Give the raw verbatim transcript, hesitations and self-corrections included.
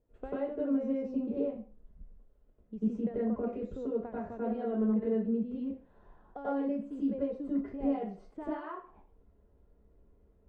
perfeita, mas é assim que é. E citando qualquer pessoa que está a rezar nela, mas não quer admitir, olha de si, és tu que queres, tá?